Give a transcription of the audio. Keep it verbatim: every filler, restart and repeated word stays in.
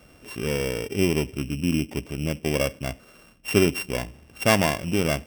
z Evropy dobili kot nepovratna sredstva. Sama delam